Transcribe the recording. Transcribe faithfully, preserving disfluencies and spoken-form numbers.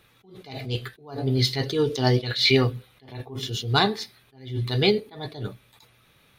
Un tècnic o administratiu de la Direcció de Recursos Humans de l'Ajuntament de Mataró.